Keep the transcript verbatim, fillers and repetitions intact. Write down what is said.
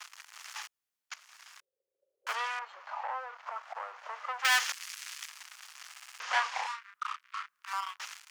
Брызжет, холод такой, только за... такой.